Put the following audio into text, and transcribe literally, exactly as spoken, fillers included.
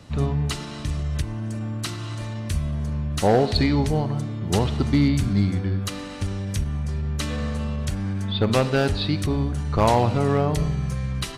All Tijuana wants to be needed, someone that she could call her own.